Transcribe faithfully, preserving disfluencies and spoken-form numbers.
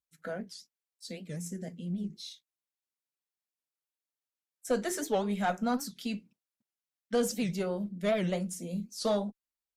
cards so you can see the image. So this is what we have. Not to keep this video very lengthy, so